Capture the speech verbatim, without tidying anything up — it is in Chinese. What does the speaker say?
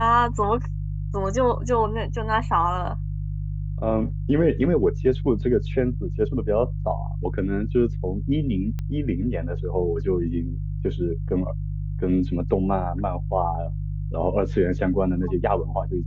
啊，怎么怎么就就那就那啥了？嗯，因为因为我接触这个圈子接触的比较早啊，我可能就是从一零一零年的时候我就已经就是跟跟什么动漫啊、漫画啊，然后二次元相关的那些亚文化就已经